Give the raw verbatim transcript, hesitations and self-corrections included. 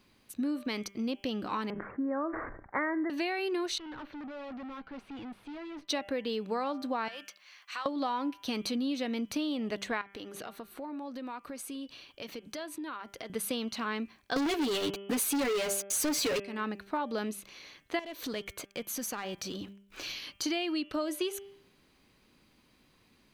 movement nipping on its heels, and the very notion of liberal democracy in serious jeopardy worldwide, how long can Tunisia maintain the trappings of a formal democracy if it does not, at the same time, alleviate the serious socio-economic problems that afflict its society? Today we pose these